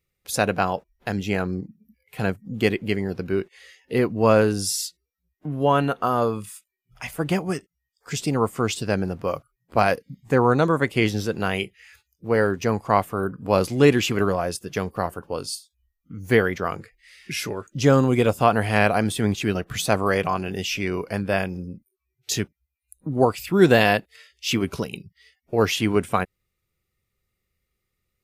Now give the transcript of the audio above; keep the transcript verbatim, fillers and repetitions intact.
said about M G M kind of get it, giving her the boot. It was one of, I forget what Christina refers to them in the book, but there were a number of occasions at night where Joan Crawford was, later she would realize that Joan Crawford was very drunk. Sure. Joan would get a thought in her head. I'm assuming she would like perseverate on an issue, and then to work through that, she would clean, or she would find